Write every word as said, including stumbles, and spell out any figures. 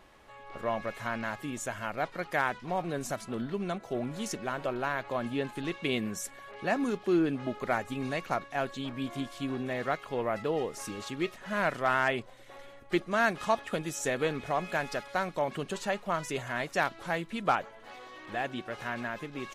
รองประธานาธิบดีสหรัฐประกาศมอบเงินสนับสนุนลุ่มน้ำโขงยี่สิบล้านดอลลาร์ก่อนเยือนฟิลิปปินส์และมือปืนบุกกราดยิงไนท์คลับ แอล จี บี ที คิว ในรัฐโคโลราโดเสียชีวิตห้ารายปิดม่าน คอป ยี่สิบเจ็ด พร้อมการจัดตั้งกองทุนชดใช้ความเสียหายจากภัยพิบัติและอดีตประธานาธิบดี